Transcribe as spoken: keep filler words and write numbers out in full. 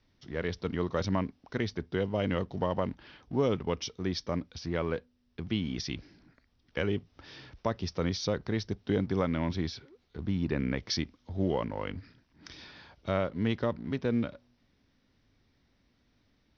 järjestön julkaiseman kristittyjen vainoja kuvaavan World Watch-listan sijalle viisi. Eli Pakistanissa kristittyjen tilanne on siis viidenneksi huonoin. Ää, Miika, miten